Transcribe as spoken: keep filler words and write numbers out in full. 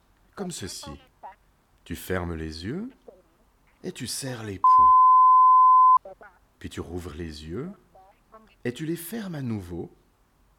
Comme ceci. Tu fermes les yeux et tu serres les poings. Puis tu rouvres les yeux et tu les fermes à nouveau